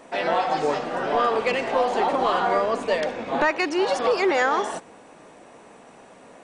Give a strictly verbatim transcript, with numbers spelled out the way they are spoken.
Come on, we're getting closer. Come on, we're almost there. Becca, do you just paint your nails?